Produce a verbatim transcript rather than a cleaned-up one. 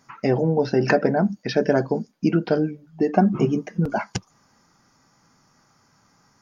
Egungo sailkapena, esaterako, hiru taldetan egiten da.